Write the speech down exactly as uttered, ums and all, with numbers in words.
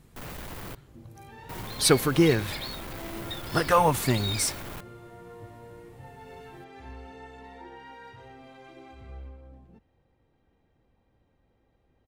So forgive. Let go of things.